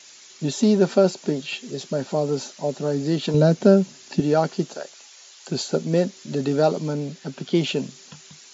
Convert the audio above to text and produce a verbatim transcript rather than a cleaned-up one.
You see, the first page is my father's authorization letter to the architect to submit the development application.